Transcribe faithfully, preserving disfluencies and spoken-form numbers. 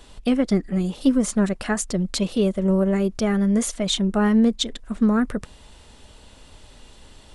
Evidently he was not accustomed to hear the law laid down in this fashion by a midget of my proportion.